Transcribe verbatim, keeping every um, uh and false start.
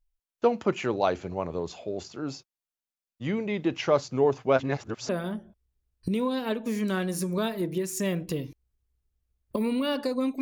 Don't put your life in one of those holsters. You need to trust Northwest. Niwe ali kujunaanizibwa eby'essente. Omu mwaka